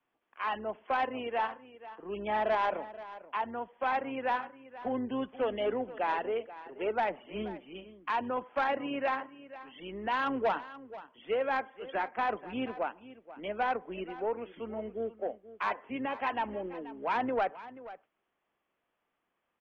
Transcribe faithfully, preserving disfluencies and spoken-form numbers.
anofarira runyararo, anofarira pundutso nerugare rwevazhinji, anofarira zvinangwa zvakarwirwa nevarwiri vorusununguko. Hatina kana munhu wani wati